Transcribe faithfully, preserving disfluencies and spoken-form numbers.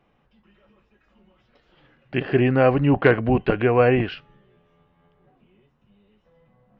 Ты хреновню как будто говоришь.